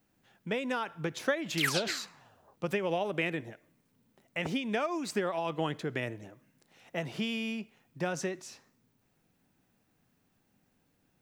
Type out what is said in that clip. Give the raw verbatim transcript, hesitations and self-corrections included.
may not betray Jesus, but they will all abandon him. And he knows they're all going to abandon him. And he does it